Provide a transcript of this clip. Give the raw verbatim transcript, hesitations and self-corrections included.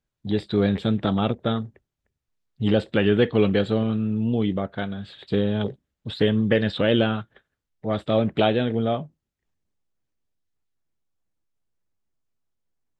y estuve en Santa Marta y las playas de Colombia son muy bacanas. ¿Usted, usted en Venezuela o ha estado en playa en algún lado?